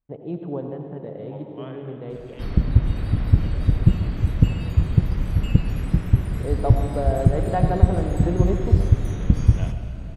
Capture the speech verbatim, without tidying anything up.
نقيت ولا انت ده جبت منين النهاية؟ طب اللعيب بتاعك ده مثلا نزل له نفسه؟